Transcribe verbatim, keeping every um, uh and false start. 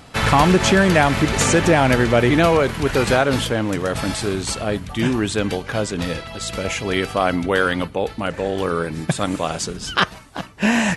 Calm the cheering down. People, sit down, everybody. You know, with those Addams Family references, I do resemble Cousin It, especially if I'm wearing a bo- my bowler and sunglasses.